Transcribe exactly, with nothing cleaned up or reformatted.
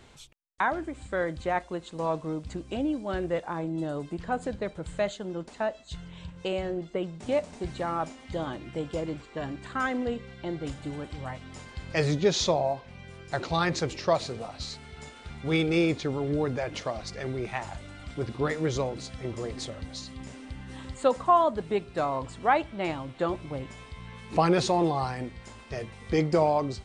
I would refer Jack Litch Law Group to anyone that I know because of their professional touch, and they get the job done. They get it done timely, and they do it right. As you just saw, our clients have trusted us. We need to reward that trust, and we have, with great results and great service. So call the big dogs right now. Don't wait. Find us online at big dogs